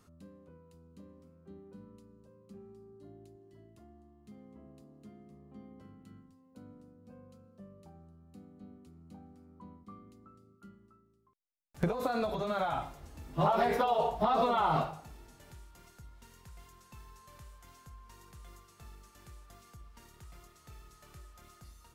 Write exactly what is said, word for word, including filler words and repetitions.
不動産のことならパーフェクトパートナー。